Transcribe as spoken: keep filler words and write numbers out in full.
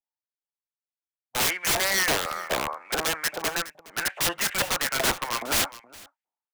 वही मैंने मैंने मैंने मैंने फर्स्ट डे फिल्म को देखा था उसका मामला,